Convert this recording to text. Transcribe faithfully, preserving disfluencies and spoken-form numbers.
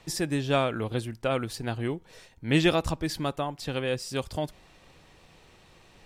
C'est déjà le résultat, le scénario. Mais j'ai rattrapé ce matin, un petit réveil à six heures trente.